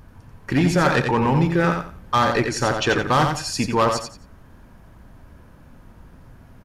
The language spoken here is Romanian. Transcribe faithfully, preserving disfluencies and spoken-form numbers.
Criza economică a exacerbat situația.